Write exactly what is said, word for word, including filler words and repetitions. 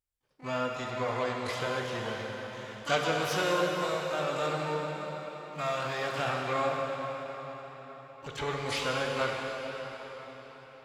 و دیدگاه‌های مشترکی داریم. در جلسه برادرمون و هیئت همراه به طور مشترک و